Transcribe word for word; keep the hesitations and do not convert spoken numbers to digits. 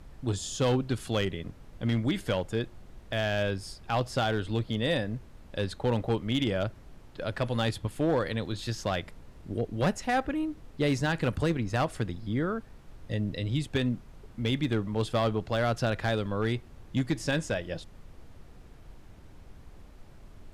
was so deflating. I mean, we felt it as outsiders looking in, as quote-unquote media, a couple nights before, and it was just like, what's happening? Yeah, he's not going to play, but he's out for the year, and and he's been maybe the most valuable player outside of Kyler Murray. You could sense that yesterday.